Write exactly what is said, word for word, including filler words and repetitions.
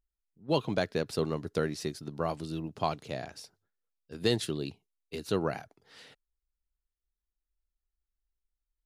Welcome back to episode number thirty-six of the Bravo Zulu podcast. Eventually, it's a wrap.